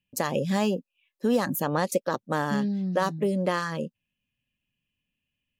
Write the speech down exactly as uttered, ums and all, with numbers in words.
ใจให้ทุกอย่างสามารถจะกลับมาราบรื่นได้